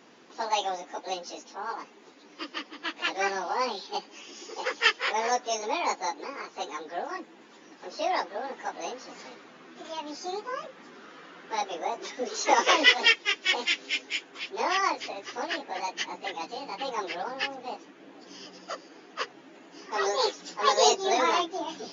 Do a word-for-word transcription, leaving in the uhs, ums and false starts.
I thought Lego was a couple inches taller. I don't know why. When I looked in the mirror, I thought, nah, I think I'm growing. I'm sure I've grown a couple of inches. Did you have your shoes on? Maybe wet boots on. No, it's, it's funny, but I, I think I did. I think I'm growing a little bit. I'm a, I'm a late bloomer.